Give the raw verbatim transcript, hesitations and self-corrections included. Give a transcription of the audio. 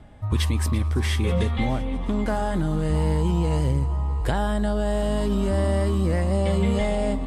which makes me appreciate that more. Gone away, yeah. Gone away, yeah, yeah, yeah.